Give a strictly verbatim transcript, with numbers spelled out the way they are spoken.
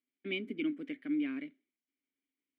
di non poter cambiare.